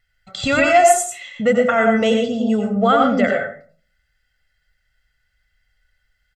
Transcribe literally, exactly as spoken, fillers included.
curious, that are making you wonder.